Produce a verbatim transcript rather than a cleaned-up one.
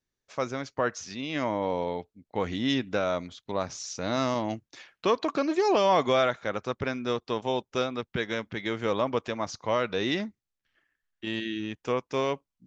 fazer um esportezinho, corrida, musculação. Tô tocando violão agora, cara. Tô aprendendo, tô voltando, pegando, peguei o violão, botei umas cordas aí e tô, tô